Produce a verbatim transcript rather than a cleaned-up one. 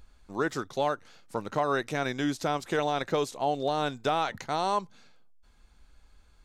Richard Clark from the Carteret County News-Times, Carolina Coast Online dot com.